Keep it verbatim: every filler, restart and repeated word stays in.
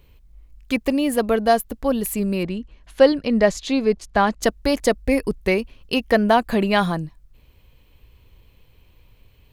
ਕੀਤਨੀ ਜ਼ਬਰਦਸਤ ਭੁੱਲ ਸੀ ਮੇਰੀ, ਫ਼ਿਲਮ ਇੰਡਸਟਰੀ ਵਿਚ ਤਾਂ ਚੱਪੇ-ਚੱਪੇ ਉਤੇ ਇਹ ਕੰਧਾਂ ਖੜੀਆਂ ਹਨ.